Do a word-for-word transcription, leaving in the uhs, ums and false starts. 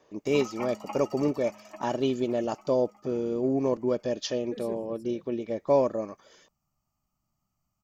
centesimo, ecco, però comunque arrivi nella top uno o due per cento di quelli che corrono.